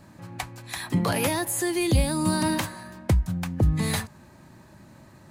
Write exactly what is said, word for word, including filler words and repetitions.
Бояться велела.